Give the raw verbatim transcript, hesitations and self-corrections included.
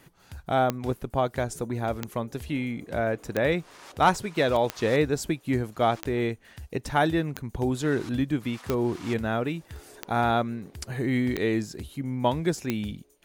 um, with the podcast that we have in front of you uh, today. Last week you had Alt J. This week you have got the Italian composer Ludovico Einaudi, um, who is humongously